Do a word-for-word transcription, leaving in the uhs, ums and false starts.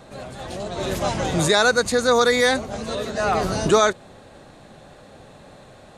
ज़ियारत अच्छे से हो रही है जो